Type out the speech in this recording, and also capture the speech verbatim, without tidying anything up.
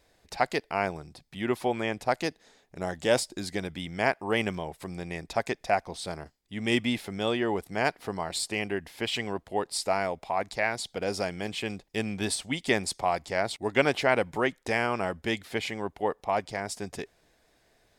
Nantucket Island, beautiful Nantucket, and our guest is going to be Matt Rainamo from the Nantucket Tackle Center. You may be familiar with Matt from our standard fishing report style podcast, but as I mentioned in this weekend's podcast, we're going to try to break down our big fishing report podcast into